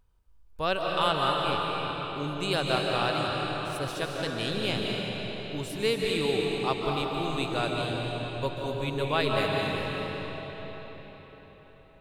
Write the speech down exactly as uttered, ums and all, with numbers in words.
पर हालांके उं'दी अदाकारी सशक्त नेईं ऐ, उसलै बी ओह् अपनी भूमिका गी बखूबी नभाई लैंदी ऐ।